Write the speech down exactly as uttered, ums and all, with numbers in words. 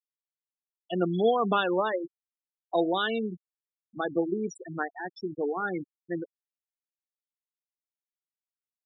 And the more my life aligned, my beliefs and my actions aligned, then